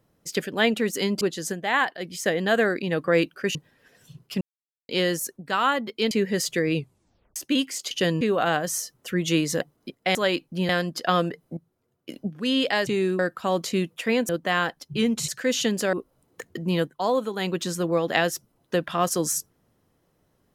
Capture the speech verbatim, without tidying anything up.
different lanterns into which is in that. Like you say, another, you know, great Christian is God into history speaks to us through Jesus. And um, we as you are called to translate that into Christians are, you know, all of the languages of the world as the apostles